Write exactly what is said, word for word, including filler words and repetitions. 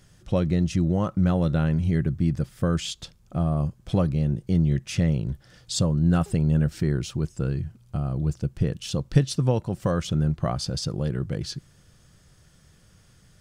plugins, you want Melodyne here to be the first uh, plugin in your chain, so nothing interferes with the uh, with the pitch. So pitch the vocal first and then process it later, basically.